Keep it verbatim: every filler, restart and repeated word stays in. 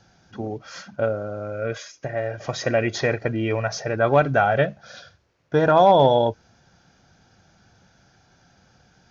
tu eh, ste- fossi alla ricerca di una serie da guardare, però